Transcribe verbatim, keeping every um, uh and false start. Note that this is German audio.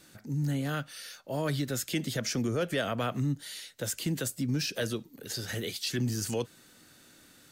naja, oh, hier das Kind, ich habe schon gehört, wer, aber mh, das Kind, das die Misch, also es ist halt echt schlimm, dieses Wort.